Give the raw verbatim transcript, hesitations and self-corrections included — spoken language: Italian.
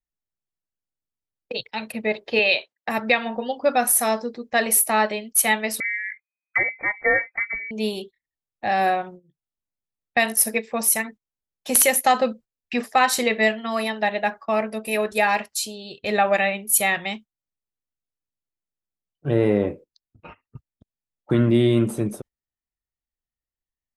Sì, anche perché abbiamo comunque passato tutta l'estate insieme su, quindi ehm, penso che fosse an- che sia stato più facile per noi andare d'accordo che odiarci e lavorare insieme. E quindi in senso